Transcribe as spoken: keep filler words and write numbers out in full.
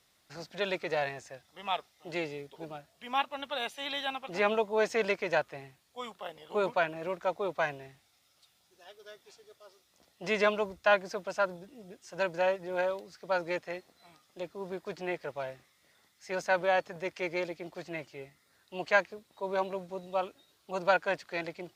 Hospital लेके जा रहे हैं सर। बीमार? जी जी तो बीमार। बीमार पड़ने पर ऐसे ही ले जाना पड़ता है? जी हम लोग को ऐसे ही लेके जाते हैं। कोई उपाय नहीं? कोई उपाय नहीं, रोड का कोई उपाय नहीं। विधायक विधायक किसी के पास? जी जी हम लोग तारकिशोर प्रसाद सदर विधायक जो है उसके पास गए थे, लेकिन वो भी कुछ नहीं कर पाए। सीओ साहब भी आए थे, देख के गए, लेकिन कुछ नहीं किए। मुखिया को भी हम लोग बहुत बार बहुत बार कह चुके हैं, लेकिन